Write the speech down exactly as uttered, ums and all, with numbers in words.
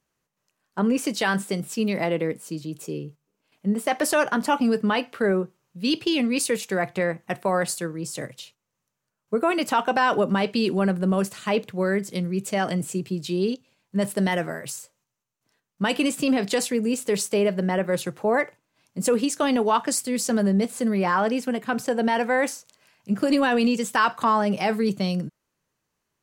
I'm Lisa Johnston, Senior Editor at C G T. In this episode, I'm talking with Mike Proulx, V P and Research Director at Forrester Research. We're going to talk about what might be one of the most hyped words in retail and C P G, and that's the metaverse. Mike and his team have just released their State of the Metaverse report, and so he's going to walk us through some of the myths and realities when it comes to the metaverse, including why we need to stop calling everything